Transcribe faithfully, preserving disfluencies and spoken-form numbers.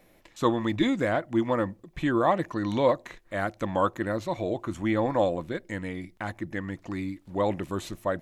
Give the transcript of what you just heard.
So when we do that, we want to periodically look at the market as a whole because we own all of it in a academically well-diversified